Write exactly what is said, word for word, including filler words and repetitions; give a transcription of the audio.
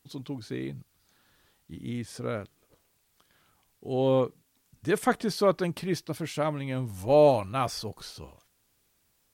som tog sig in i Israel. Och det är faktiskt så att den kristna församlingen varnas också